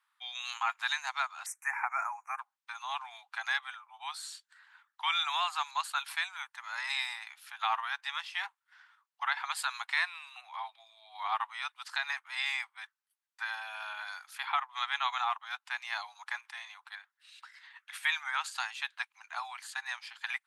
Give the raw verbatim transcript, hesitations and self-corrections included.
ومعدلينها بقى بأسلحة بقى وضرب نار وكنابل. وبص كل معظم مثلا الفيلم بتبقى ايه في العربيات دي ماشية ورايحة مثلا مكان، او عربيات بتخانق بايه بت في حرب ما بينها وبين عربيات تانية او مكان تاني وكده. الفيلم يا اسطى هيشدك من اول ثانية، مش هيخليك